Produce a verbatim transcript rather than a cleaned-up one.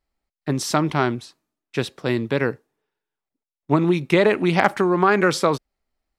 and sometimes just plain bitter. When we get it, we have to remind ourselves